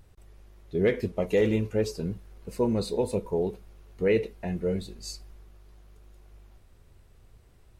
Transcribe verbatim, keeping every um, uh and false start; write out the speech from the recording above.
Directed by Gaylene Preston, the film was also called "Bread and Roses".